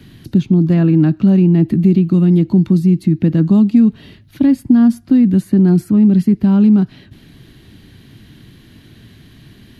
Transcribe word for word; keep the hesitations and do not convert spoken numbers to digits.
Uspešno deli na klarinet, dirigovanje, kompoziciju i pedagogiju, Frest nastoji da se na svojim recitalima